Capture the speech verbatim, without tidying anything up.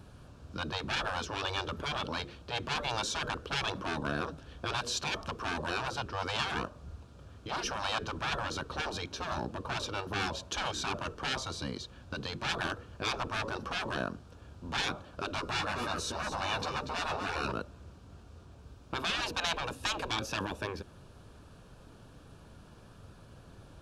The debugger is running independently, debugging the circuit plotting program, and it stopped the program as it drew the error. Usually, a debugger is a clumsy tool because it involves two separate processes, the debugger and the broken program. But a debugger fits smoothly into the plot environment. We've always been able to think about several things